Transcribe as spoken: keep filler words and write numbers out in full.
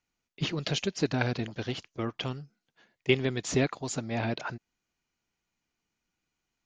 Ich unterstütze daher den Bericht Burton, den wir mit sehr großer Mehrheit annehmen.